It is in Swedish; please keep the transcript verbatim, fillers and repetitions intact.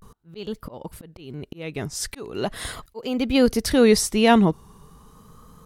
villkor och för din egen skull. Och Indie Beauty tror ju stenhårt